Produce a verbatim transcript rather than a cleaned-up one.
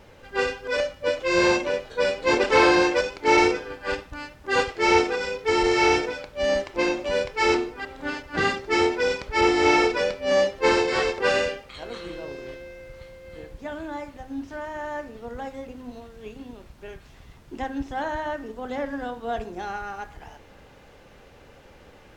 Dan sa bigolero barinya